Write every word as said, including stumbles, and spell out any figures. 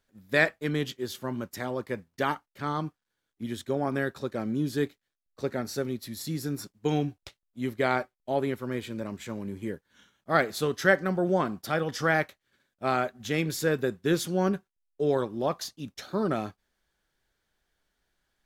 That image is from Metallica dot com. You just go on there, click on music, click on seventy-two Seasons. Boom. You've got all the information that I'm showing you here. All right, so track number one, title track. Uh, James said that this one or Lux Eterna